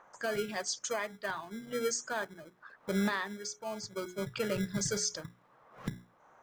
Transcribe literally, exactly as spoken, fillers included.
Scully has tracked down Lewis Cardinal, the man responsible for killing her sister.